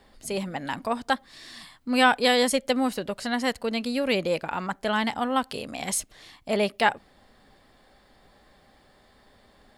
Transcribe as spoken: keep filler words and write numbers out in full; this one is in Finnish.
siihen mennään kohta. Ja, ja, ja sitten muistutuksena se, että kuitenkin juridiikan ammattilainen on lakimies. Elikkä